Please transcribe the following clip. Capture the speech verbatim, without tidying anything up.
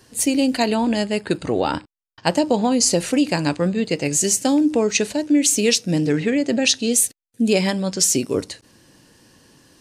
cilin kalon edhe ky prua. Ata pohojnë se frika nga përmbytjet ekziston, por që fatmirësisht me ndërhyrjet e bashkisë ndjehen më të sigurt.